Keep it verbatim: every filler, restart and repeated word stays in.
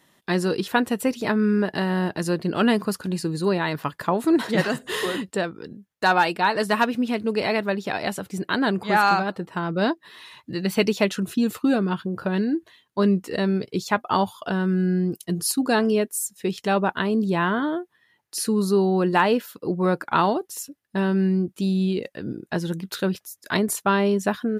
Also ich fand tatsächlich am, äh, also den Online-Kurs konnte ich sowieso ja einfach kaufen. Ja, das ist cool. Da, da war egal. Also da habe ich mich halt nur geärgert, weil ich ja erst auf diesen anderen Kurs ja. gewartet habe. Das hätte ich halt schon viel früher machen können. Und ähm, ich habe auch ähm, einen Zugang jetzt für, ich glaube, ein Jahr zu so Live-Workouts, ähm, die, also da gibt es, glaube ich, ein, zwei Sachen